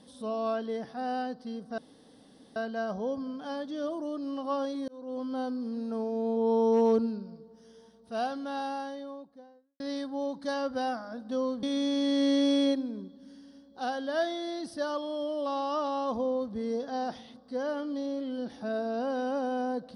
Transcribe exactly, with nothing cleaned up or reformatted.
الصالحات فلهم أجر غير ممنون فما يكذبك بعد بالدين أليس الله بأحكم الحاكمين.